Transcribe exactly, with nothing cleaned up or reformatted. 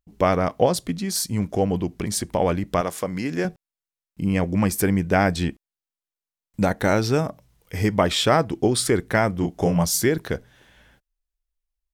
para hóspedes e um cômodo principal ali para a família. Em alguma extremidade da casa, rebaixado ou cercado com uma cerca,